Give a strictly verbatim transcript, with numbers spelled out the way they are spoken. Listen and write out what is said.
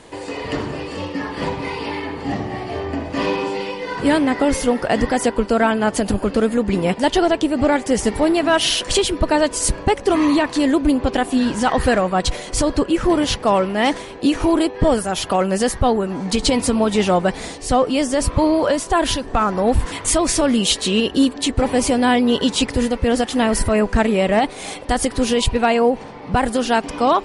Joanna Kolstrung, Edukacja Kulturalna, Centrum Kultury w Lublinie. Dlaczego taki wybór artysty? Ponieważ chcieliśmy pokazać spektrum, jakie Lublin potrafi zaoferować. Są tu i chóry szkolne, i chóry pozaszkolne, zespoły dziecięco-młodzieżowe. Są, jest zespół starszych panów, są soliści, i ci profesjonalni, i ci, którzy dopiero zaczynają swoją karierę. Tacy, którzy śpiewają bardzo rzadko,